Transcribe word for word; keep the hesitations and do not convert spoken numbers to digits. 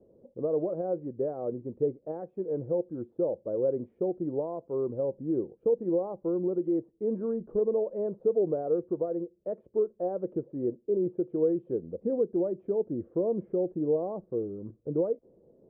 No matter what has you down, you can take action and help yourself by letting Schulte Law Firm help you. Schulte Law Firm litigates injury, criminal, and civil matters, providing expert advocacy in any situation. Here with Dwight Schulte from Schulte Law Firm. And Dwight?